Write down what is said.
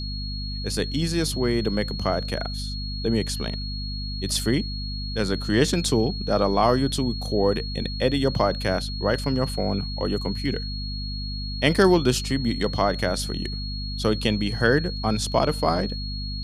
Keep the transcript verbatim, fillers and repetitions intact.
It's the easiest way to make a podcast. Let me explain. It's free. There's a creation tool that allows you to record and edit your podcast right from your phone or your computer. Anchor will distribute your podcast for you, so it can be heard on Spotify,